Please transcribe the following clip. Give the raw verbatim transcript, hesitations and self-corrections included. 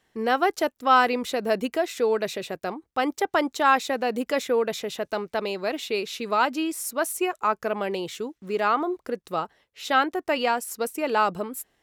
नवचत्वारिंशदधिक षोडशशतं पञ्चपञ्चाशदधिक षोडशशतं तमे वर्षे शिवाजी स्वस्य आक्रमणेषु विरामं कृत्वा शान्ततया स्वस्य लाभं स्थापयत्।